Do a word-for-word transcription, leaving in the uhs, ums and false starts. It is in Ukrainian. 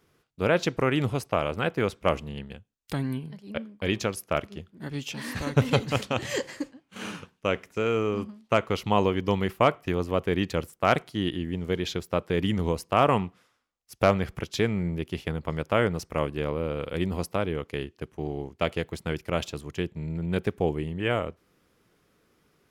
До речі, про Рінго Стара. Знаєте його справжнє ім'я? Та ні. Річард Старкі. Річард Старкі. Так, це uh-huh. також маловідомий факт. Його звати Річард Старкі, і він вирішив стати Рінго Старом з певних причин, яких я не пам'ятаю насправді, але Рінго Старі окей. Типу, так якось навіть краще звучить. Нетипове ім'я.